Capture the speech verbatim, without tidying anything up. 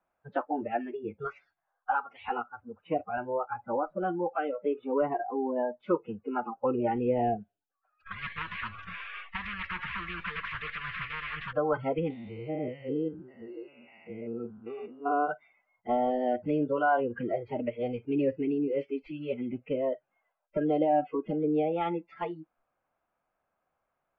فتقوم بعملية نسخ رابط الحلقات دوك تشاركوا على مواقع التواصل. الموقع يعطيك جواهر او توكن كما تقول، يعني نقاط حظ. هذه نقاط حظ يمكن لك صديقي من خلالها ان تدور هذه اثنين دولار يمكن ان تربح يعني ثمانية وثمانين يو اس دي تي، عندك ثمانية آلاف وثمانمائة، يعني تخيل